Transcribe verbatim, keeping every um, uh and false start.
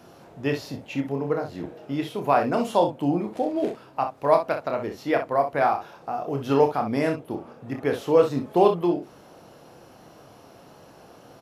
desse tipo no Brasil. E isso vai não só o túnel, como a própria travessia, a própria, a, o deslocamento de pessoas em todo